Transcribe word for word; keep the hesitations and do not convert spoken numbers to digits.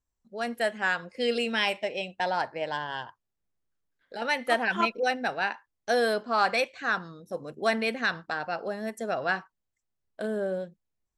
อ้วนจะทำคือ remind ตัวเองตลอดเวลา แล้วมันจก็ะทพำให้อ อ้วนแบบว่า เออ พอได้ทำ สมมุติอ้วนได้ทำปั๊บอะ อ้วนก็จะแบบว่า เออ